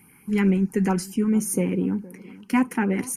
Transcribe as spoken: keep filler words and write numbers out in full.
ovviamente dal fiume Serio, che attraversa